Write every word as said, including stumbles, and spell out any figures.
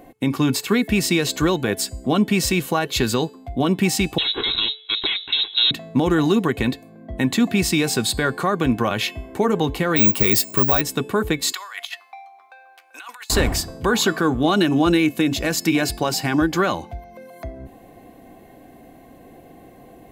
Includes three P C S drill bits, one P C flat chisel, one P C motor lubricant, and two P C S of spare carbon brush. Portable carrying case provides the perfect storage. Number six. Berserker one and one eighth inch S D S Plus Hammer Drill.